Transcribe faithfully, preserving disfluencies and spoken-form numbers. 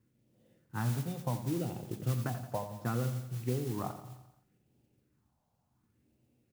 I'm waiting for Bula to come back from Jalan Joran.